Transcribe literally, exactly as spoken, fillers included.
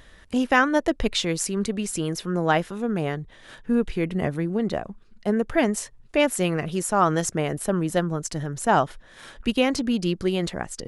He found that the pictures seemed to be scenes from the life of a man who appeared in every window, and the prince, fancying that he saw in this man some resemblance to himself, began to be deeply interested.